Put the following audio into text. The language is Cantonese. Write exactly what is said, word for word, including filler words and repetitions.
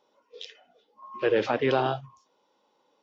你哋快啲啦